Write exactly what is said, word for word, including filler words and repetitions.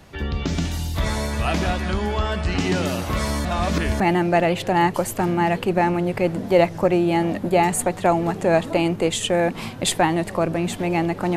Olyan emberrel is találkoztam már, akivel mondjuk egy gyerekkori ilyen gyász vagy trauma történt, és, és felnőtt korban is még ennek a